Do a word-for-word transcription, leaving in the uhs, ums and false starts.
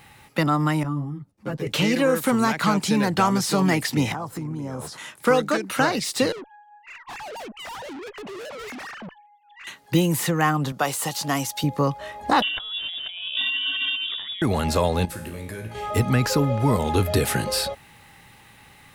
been on my own. But the caterer from La Cantina Domicile makes me healthy meals for a good price, too. Being surrounded by such nice people, that everyone's all in for doing good. It makes a world of difference.